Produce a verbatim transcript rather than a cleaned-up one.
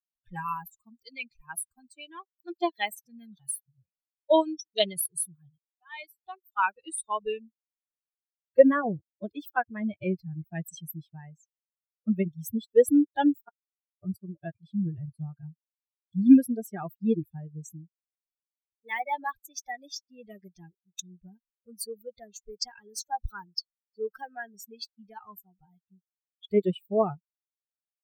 Glas kommt in den Glascontainer und der Rest in den Restmüll. Und wenn es es mal nicht weiß, dann frage ich Robin. Genau, und ich frage meine Eltern, falls ich es nicht weiß. Und wenn die es nicht wissen, dann frage ich unseren örtlichen Müllentsorger. Die müssen das ja auf jeden Fall wissen. Leider macht sich da nicht jeder Gedanken drüber und so wird dann später alles verbrannt. So kann man es nicht wieder aufarbeiten. Stellt euch vor,